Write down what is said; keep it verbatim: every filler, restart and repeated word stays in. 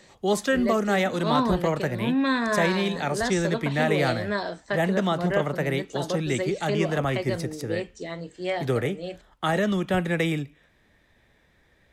Australian പൗരനായ ഒരു മാധ്യമപ്രവർത്തകനെ ചൈനയിൽ arrest ചെയ്തതിന് പിന്നാലെയാണ് രണ്ട് മാധ്യമപ്രവർത്തകരെ ഓസ്ട്രേലിയയിലേക്ക് അടിയന്തരമായി തിരിച്ചെത്തിച്ചത്. ഇതോടെ അരനൂറ്റാണ്ടിനിടയിൽ